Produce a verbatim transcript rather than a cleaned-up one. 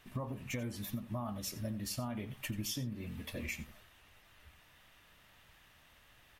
Robert Joseph McManus then decided to rescind the invitation.